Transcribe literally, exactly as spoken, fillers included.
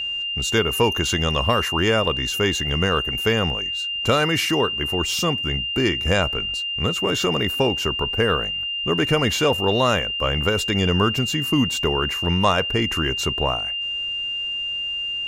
instead of focusing on the harsh realities facing American families. Time is short before something big happens, and that's why so many folks are preparing. They're becoming self-reliant by investing in emergency food storage from My Patriot Supply.